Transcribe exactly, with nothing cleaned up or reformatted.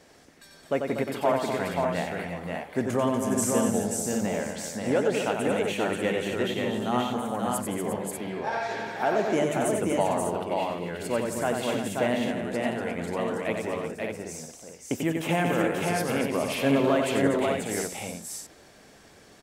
Like the guitar string neck, the drums and cymbals, snares. The other shot to make sure to get additional non-performance B-roll. I like the entrance of the bar location here, so I decided to shoot the band members entering as well as exiting. If your camera is a paintbrush, then the lights are your paints.